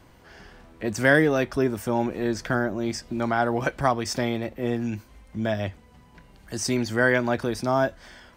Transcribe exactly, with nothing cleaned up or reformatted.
It's very likely the film is currently, no matter what, probably staying in May. It seems very unlikely it's not.